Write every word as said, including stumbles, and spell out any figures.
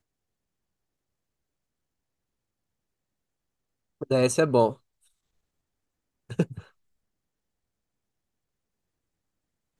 É, esse é bom.